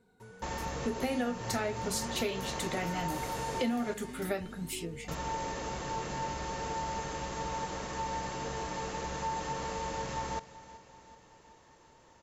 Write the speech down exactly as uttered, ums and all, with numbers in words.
The payload type was changed to dynamic in order to prevent confusion.